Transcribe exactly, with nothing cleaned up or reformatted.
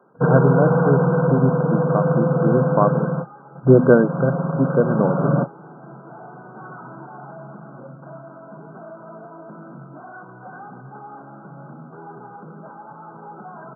Having left his P V C copies to his father, he had done his best to keep them in order.